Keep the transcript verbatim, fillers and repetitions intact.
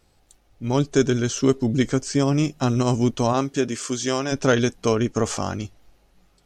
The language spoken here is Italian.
Molte delle sue pubblicazioni hanno avuto ampia diffusione tra i lettori profani.